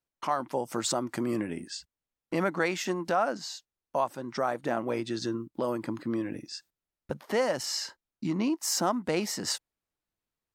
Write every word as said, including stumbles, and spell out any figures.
harmful for some communities. Immigration does often drive down wages in low-income communities. But this, you need some basis.